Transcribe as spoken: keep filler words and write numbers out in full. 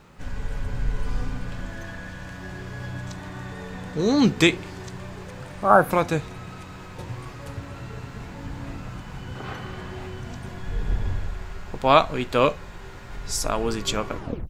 Unde? Hai, frate. Opa, uite-o. S-a auzit ceva pe acolo.